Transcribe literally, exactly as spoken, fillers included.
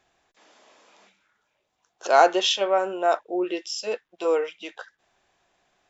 кадышева на улице дождик